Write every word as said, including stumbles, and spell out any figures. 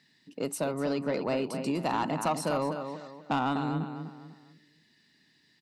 it's a really great way to do that. It's also um,